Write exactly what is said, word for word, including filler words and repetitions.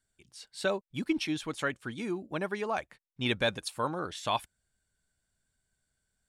So you can choose what's right for you whenever you like. Need a bed that's firmer or softer?